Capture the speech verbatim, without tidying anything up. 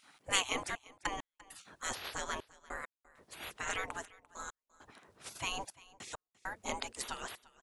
They entered a cylinder spattered with blood, faint, and exhausted.